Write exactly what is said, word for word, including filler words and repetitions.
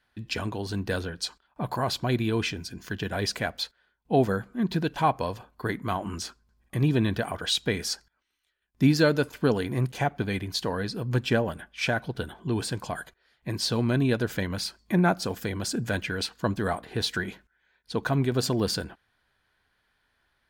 jungles and deserts, across mighty oceans and frigid ice caps, over and to the top of great mountains, and even into outer space. These are the thrilling and captivating stories of Magellan, Shackleton, Lewis and Clark, and so many other famous and not so famous adventurers from throughout history. So come give us a listen.